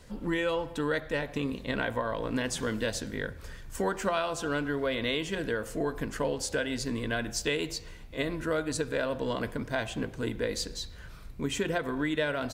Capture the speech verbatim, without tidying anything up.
real direct-acting antiviral, and that's remdesivir. Four trials are underway in Asia. There are four controlled studies in the United States, and drug is available on a compassionate plea basis. We should have a readout on